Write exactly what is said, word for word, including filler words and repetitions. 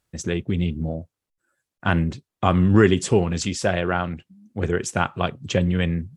this league. We need more. And I'm really torn, as you say, around whether it's that like genuine